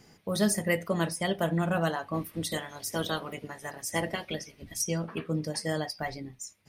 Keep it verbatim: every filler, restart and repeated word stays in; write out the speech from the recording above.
Usa el secret comercial per no revelar com funcionen els seus algoritmes de recerca, classificació i puntuació de les pàgines.